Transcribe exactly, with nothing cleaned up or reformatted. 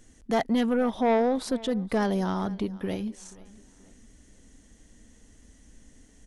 that never a hall such a galliard did grace.